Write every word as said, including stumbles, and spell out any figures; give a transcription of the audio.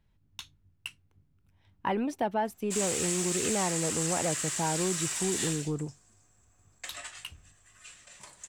Al-Mustapha Stadium e Nguru ina da no ɗum waɗata taroji fu ɗum Nguru.